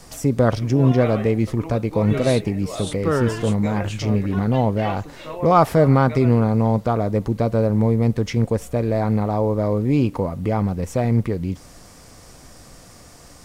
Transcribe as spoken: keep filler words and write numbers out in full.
Sì, per giungere a dei risultati concreti, visto che esistono margini di manovra. Lo ha affermato in una nota la deputata del Movimento cinque Stelle Anna Laura Orrico. Abbiamo ad esempio di